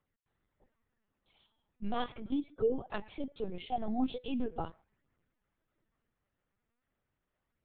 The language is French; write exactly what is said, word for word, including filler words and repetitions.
Marc Disco accepte le challenge et le bat.